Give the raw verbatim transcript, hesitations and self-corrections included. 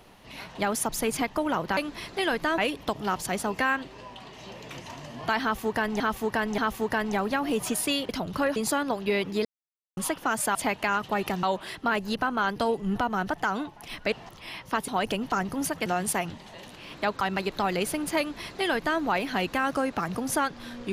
有十四尺高樓大呢類單位獨立洗手間。大廈附近下附近下附近有休憩設施，同區電商六月以形式發售，尺價貴近後賣二百萬到五百萬不等，比發展海景辦公室嘅兩成。有大物業代理聲稱，呢類單位係家居辦公室。